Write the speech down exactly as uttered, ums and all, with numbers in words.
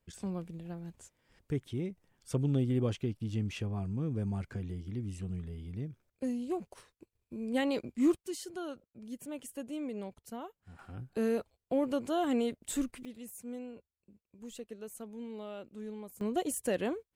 Olabilir, evet. Peki sabunla ilgili başka ekleyeceğim bir şey var mı ve marka ile ilgili, vizyonu ile ilgili? Ee, yok. Yani yurt dışı da gitmek istediğim bir nokta. Ee, orada da hani Türk bir ismin bu şekilde sabunla duyulmasını da isterim.